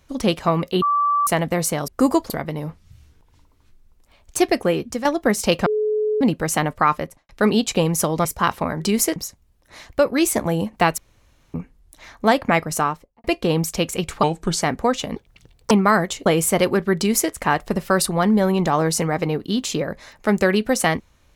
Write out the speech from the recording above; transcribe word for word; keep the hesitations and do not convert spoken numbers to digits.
will take home eighty percent of their sales Google Plus revenue. Typically, developers take home seventy percent of profits from each game sold on this platform due to systems. But recently, that's like Microsoft, Epic Games takes a twelve percent portion. In March, Play said it would reduce its cut for the first one million dollars in revenue each year from thirty percent